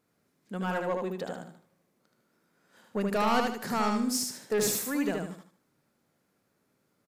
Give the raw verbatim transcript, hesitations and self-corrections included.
no matter what we've done. When God comes, there's freedom.